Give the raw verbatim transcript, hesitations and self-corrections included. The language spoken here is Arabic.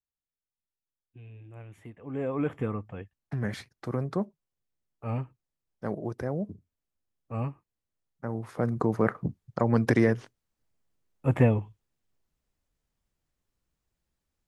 مم، انا نسيت، قول قول اختيارات طيب. ماشي، تورنتو اه. أو أوتاوا اه. أو فانكوفر أو مونتريال. اوتاوا.